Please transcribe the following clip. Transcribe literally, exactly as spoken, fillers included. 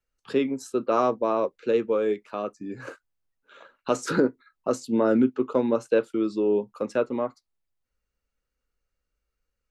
prägendste da war Playboi Carti. Hast du, hast du mal mitbekommen, was der für so Konzerte macht?